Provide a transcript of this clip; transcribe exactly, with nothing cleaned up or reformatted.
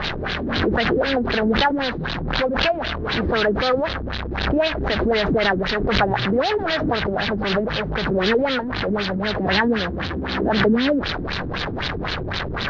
Nos preguntamos por qué y sobre todo qué se puede hacer al respecto para de un mes porque vas a poder este bueno bueno, bueno, bueno, como ya bueno,